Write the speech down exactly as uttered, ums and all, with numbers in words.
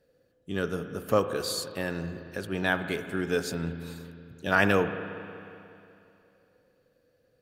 you know, the the focus, and as we navigate through this, and and I know